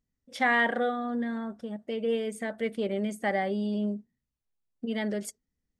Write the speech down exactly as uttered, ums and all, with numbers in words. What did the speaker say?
charro, no, qué pereza, prefieren estar ahí mirando el...